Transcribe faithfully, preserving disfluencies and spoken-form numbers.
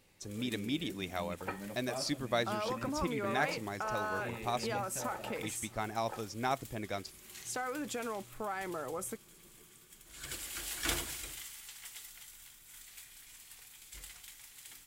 to meet immediately, however, and that supervisors uh, should continue home, to maximize right? telework uh, when possible. Yeah, let's talk case. H B Con Alpha is not the Pentagon's... Start with a general primer. What's the...